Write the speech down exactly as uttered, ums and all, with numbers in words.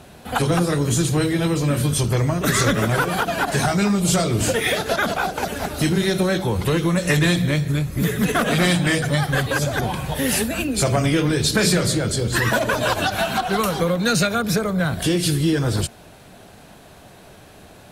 Και ο κάθε τραγουδιστής που έβγαινε έβαζε τον εαυτό του στο τέρμα, τέσσερα κανάλια, και χαμένο με τους άλλους. Και υπήρχε το έκο. Το έκο είναι ε, ναι, ναι, ναι, ναι, ναι, ναι. Στα πανηγύρια που λέει, special, special. Λοιπόν, το Ρωμιάς αγάπησε Ρωμιά. Και έχει βγει ένας